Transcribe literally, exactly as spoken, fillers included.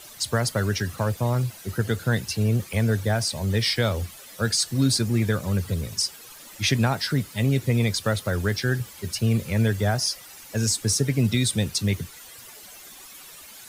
expressed by Richard Carthon, the Cryptocurrent team, and their guests on this show are exclusively their own opinions. You should not treat any opinion expressed by Richard, the team, and their guests as a specific inducement to make a